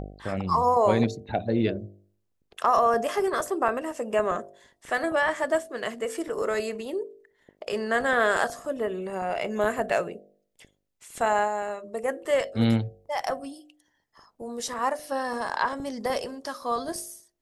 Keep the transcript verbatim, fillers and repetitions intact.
عشان تطوري اه نفسك تحققيها. اه اه دي حاجة انا اصلا بعملها في الجامعة. فانا بقى هدف من اهدافي القريبين ان انا ادخل ال- المعهد قوي. فبجد امم. متحمسة قوي، ومش عارفة اعمل ده امتى خالص.